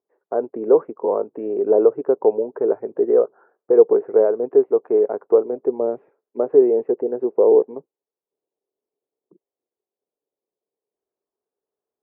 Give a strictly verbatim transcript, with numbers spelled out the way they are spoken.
antilógico, anti la lógica común que la gente lleva, pero pues realmente es lo que actualmente más, más evidencia tiene a su favor, ¿no?